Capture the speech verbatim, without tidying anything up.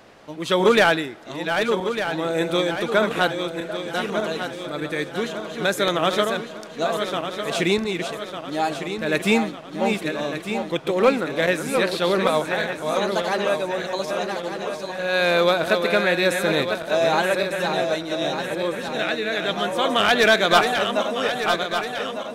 وشاوروا لي عليك العيله وشاوروا لي عليك. انتوا انتوا كام حد؟ ما بتعدوش مثلا عشرة عشرين عشرين ثلاثين ثلاثين كنت قولوا لنا جهز سياخ شاورما او حاجه. قصدك علي رجب ولا خلاص انا واخدت كام عيديه السنه دي؟ علي رجب بتاع أربعين جنيه. هو مفيش غير علي رجب. طب ما نصور مع علي رجب احسن.